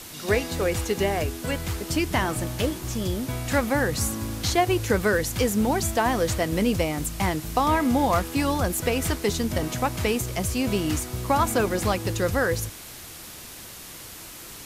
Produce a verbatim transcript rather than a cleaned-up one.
Great choice today with the two thousand eighteen Traverse. Chevy Traverse is more stylish than minivans and far more fuel and space efficient than truck-based S U Vs. Crossovers like the Traverse